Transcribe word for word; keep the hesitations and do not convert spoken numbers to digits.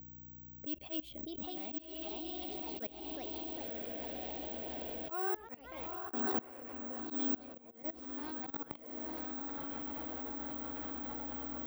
Be patient. Be patient. Okay? Please, please, please. Alright. Thank you for listening to this.